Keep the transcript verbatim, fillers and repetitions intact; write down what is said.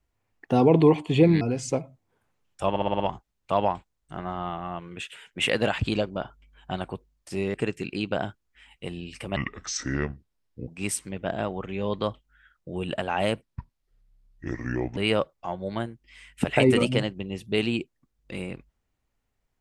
انت برضو رحت جيم مم. لسه؟ طبعا طبعا. انا مش مش قادر احكي لك بقى. انا كنت فكرة الايه بقى، الكمال الأجسام والجسم بقى والرياضة والالعاب الرياضة. دي عموما. فالحتة ايوه دي ايوه. كانت بالنسبة لي